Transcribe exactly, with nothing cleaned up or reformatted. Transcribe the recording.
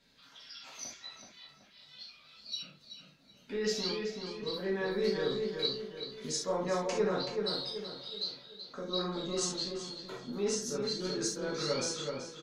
Песню во время видео исполнял Кира, которому десять месяцев в студии «Старокрас».